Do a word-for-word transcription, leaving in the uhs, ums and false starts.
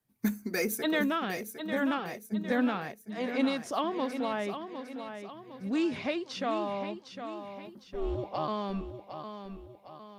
Basically, and they're not, basically. and they're, they're not, not, and they're not, and, and, and it's almost and like, it's almost like we hate y'all. We hate y'all. Um, um, um.